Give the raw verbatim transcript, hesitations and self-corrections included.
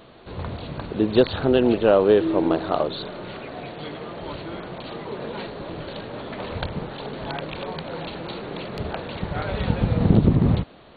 It is just one hundred meters away from my house.